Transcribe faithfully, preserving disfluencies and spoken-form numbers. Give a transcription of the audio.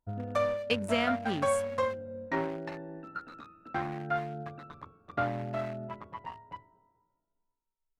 Exam piece.